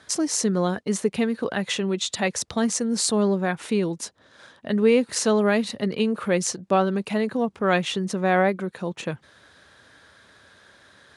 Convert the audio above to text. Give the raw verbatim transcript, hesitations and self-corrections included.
Closely similar is the chemical action which takes place in the soil of our fields, and we accelerate and increase it by the mechanical operations of our agriculture.